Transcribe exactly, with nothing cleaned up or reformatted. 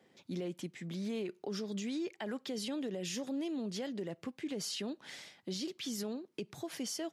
Il a été publié aujourd'hui à l'occasion de la Journée mondiale de la population. Gilles Pizon est professeur